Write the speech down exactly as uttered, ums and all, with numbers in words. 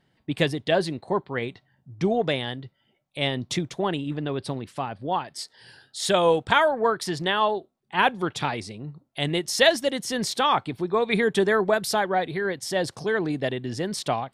because it does incorporate dual band and two twenty, even though it's only five watts. So PowerWorks is now advertising, and it says that it's in stock. If we go over here to their website right here, it says clearly that it is in stock.